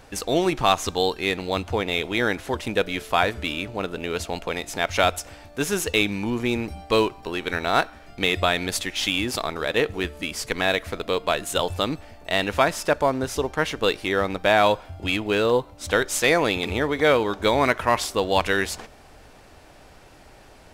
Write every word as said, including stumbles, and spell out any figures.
is only possible in one point eight. We are in fourteen W five B, one of the newest one point eight snapshots. This is a moving boat, believe it or not, made by Mister Cheese on Reddit with the schematic for the boat by Zeltham. And if I step on this little pressure plate here on the bow, we will start sailing. And here we go. We're going across the waters.